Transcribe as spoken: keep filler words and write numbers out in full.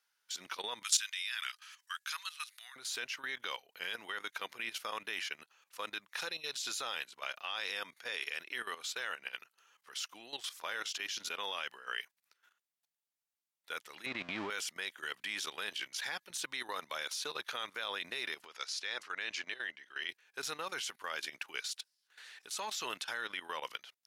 in Columbus, Indiana, where Cummins was born a century ago and where the company's foundation funded cutting-edge designs by I M Pei and Eero Saarinen for schools, fire stations, and a library. That the leading U S maker of diesel engines happens to be run by a Silicon Valley native with a Stanford engineering degree is another surprising twist. It's also entirely relevant.